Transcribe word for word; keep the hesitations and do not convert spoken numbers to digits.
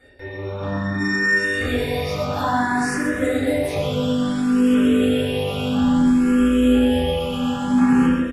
possibility.